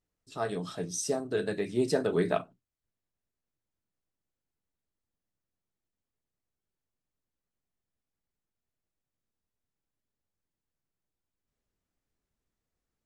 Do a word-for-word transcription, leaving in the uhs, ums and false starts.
它有很香的那个椰浆的味道。